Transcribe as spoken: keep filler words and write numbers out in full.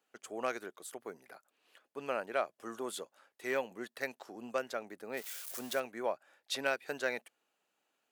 조언하게 될 것으로 보입니다. 뿐만 아니라 불도저, 대형 물탱크 운반 장비 등의 군 장비와 진압 현장에